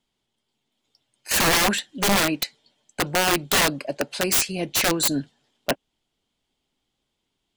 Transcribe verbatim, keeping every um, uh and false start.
Throughout the night, the boy dug at the place he had chosen, but